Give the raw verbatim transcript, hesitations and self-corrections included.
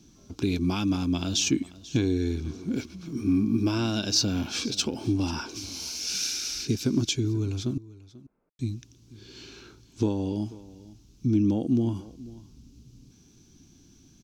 blev meget, meget, meget syg. Øh, meget, altså, jeg tror, hun var femogtyve eller sådan. Hvor min mormor